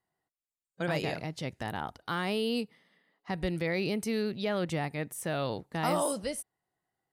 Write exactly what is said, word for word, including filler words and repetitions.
What about I got, you? I checked that out. I have been very into Yellow Jackets. So guys. Oh, this.